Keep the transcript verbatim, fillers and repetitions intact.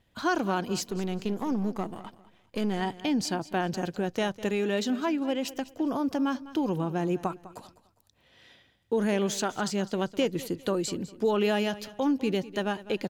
Harvaan istuminenkin on mukavaa. Enää en saa päänsärkyä teatteriyleisön hajuvedestä, kun on tämä turvavälipakko. Urheilussa asiat ovat tietysti toisin. Puoliajat on pidettävä eikä